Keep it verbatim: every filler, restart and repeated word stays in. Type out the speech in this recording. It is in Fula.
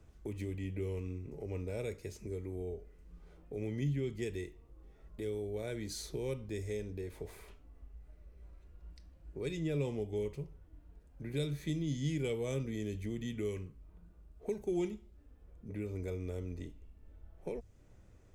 o jooɗi ɗon omo ndaara kesngal o omo miijo gueɗe ɗe o wawi soodde hen ɗe fof. waɗi ñalawma goto dudal fini yi rawandu ina jooɗi ɗon holko woni dudal ngal namdi hol